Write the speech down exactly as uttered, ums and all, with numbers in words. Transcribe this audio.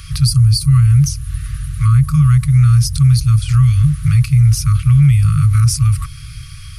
To some historians, Michael recognized Tomislav's rule, making Zachlumia a vassal of